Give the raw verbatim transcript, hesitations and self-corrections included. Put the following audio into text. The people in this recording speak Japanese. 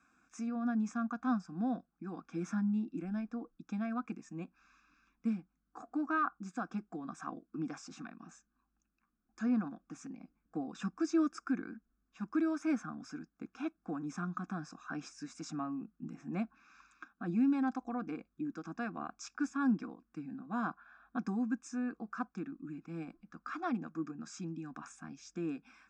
必要な二酸化炭素も要は計算に入れないといけないわけですね。で、ここが実は結構な差を生み出してしまいます。というのもですね、こう食事を作る、食料生産をするって結構二酸化炭素を排出してしまうんですね。まあ、有名なところで言うと、例えば畜産業っていうのは、まあ、動物を飼っている上で、えっと、かなりの部分の森林を伐採して、